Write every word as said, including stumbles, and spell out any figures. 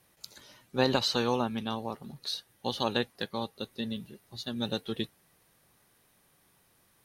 Väljas sai olemine avaramaks, osa lette kaotati ning asemele tulid